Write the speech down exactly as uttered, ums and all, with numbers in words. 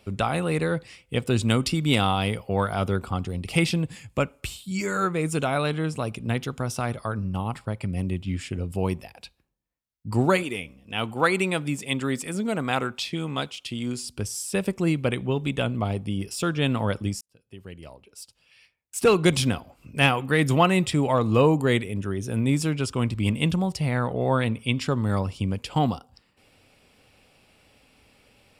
So dilator if there's no T B I or other contraindication, but pure vasodilators like nitroprusside are not recommended. You should avoid that. Grading. Now, grading of these injuries isn't going to matter too much to you specifically, but it will be done by the surgeon or at least the radiologist. Still good to know. Now, grades one and two are low-grade injuries, and these are just going to be an intimal tear or an intramural hematoma.